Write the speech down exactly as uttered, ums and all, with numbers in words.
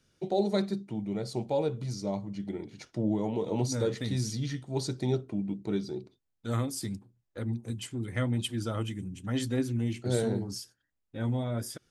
São Paulo vai ter tudo, né? São Paulo é bizarro de grande. Tipo, é uma, é uma É, cidade tem que isso. exige que você tenha tudo, por exemplo. Aham, sim. É, é, tipo, realmente bizarro de grande. Mais de dez milhões de É, pessoas. É uma